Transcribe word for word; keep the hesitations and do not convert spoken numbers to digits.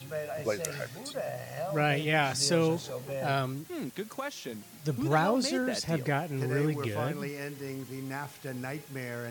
But I say, who the hell right, yeah. So, so um, hmm, good question. The who browsers the have gotten Today really we're good. Finally ending the NAFTA nightmare.